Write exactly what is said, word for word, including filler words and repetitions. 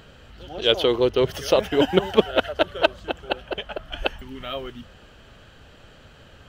Je hebt zo'n groot hoofd, dat staat er gewoon op. Ja, gaat ook super. Jeroen Houwer die